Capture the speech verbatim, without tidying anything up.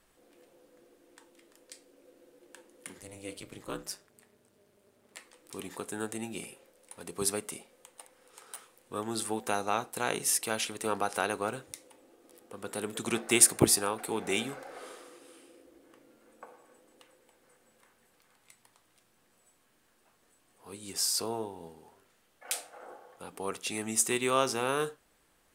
Não tem ninguém aqui por enquanto? Por enquanto não tem ninguém, mas depois vai ter. Vamos voltar lá atrás, que eu acho que vai ter uma batalha agora. Uma batalha muito grotesca, por sinal, que eu odeio. Olha só. A portinha misteriosa.